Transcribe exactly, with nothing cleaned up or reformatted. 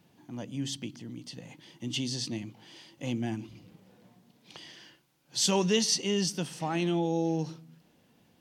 and let you speak through me today. In Jesus' name, amen. So this is the final